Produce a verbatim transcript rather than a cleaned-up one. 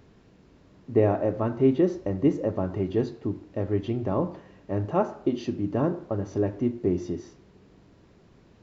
There are advantages and disadvantages to averaging down, and thus it should be done on a selective basis.